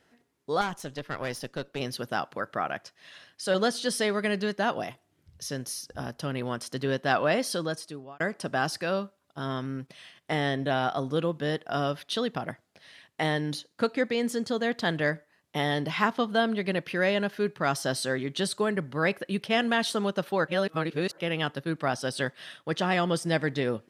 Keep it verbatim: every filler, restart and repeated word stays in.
lots of different ways to cook beans without pork product. So let's just say we're going to do it that way, since uh, Tony wants to do it that way. So let's do water, Tabasco, um, and uh, a little bit of chili powder. And cook your beans until they're tender. And half of them you're going to puree in a food processor. You're just going to break. The, you can mash them with a fork. Getting out the food processor, which I almost never do.